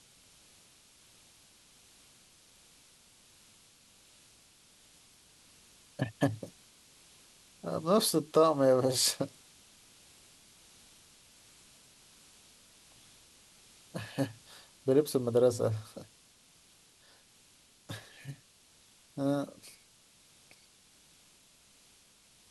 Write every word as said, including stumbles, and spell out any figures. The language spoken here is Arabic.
نفس الطعم يا باشا. بلبس المدرسة. آه.